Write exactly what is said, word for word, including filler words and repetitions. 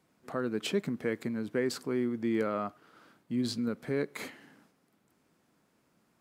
part of the chicken picking is basically the uh, using the pick